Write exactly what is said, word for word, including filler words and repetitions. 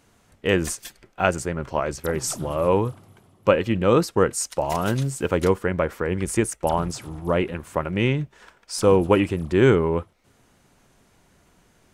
is, as its name implies, very slow. But if you notice where it spawns, if I go frame by frame, you can see it spawns right in front of me. So what you can do